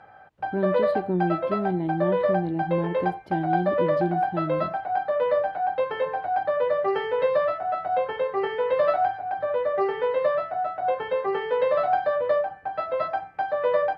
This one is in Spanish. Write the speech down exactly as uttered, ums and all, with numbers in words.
Pronto se convirtió en la imagen de las marcas Chanel y Jill Sander.